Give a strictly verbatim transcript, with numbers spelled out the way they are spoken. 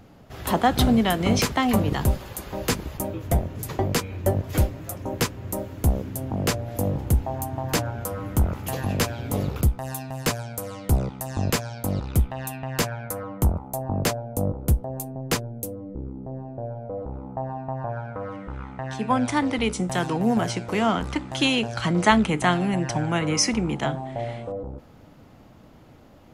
바다촌이라는 식당입니다. 기본 찬들이 진짜 너무 맛있고요. 특히 간장게장은 정말 예술입니다.